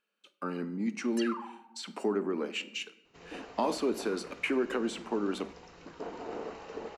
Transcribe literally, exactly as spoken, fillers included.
are in a mutually supportive relationship. Also, it says a peer recovery supporter is a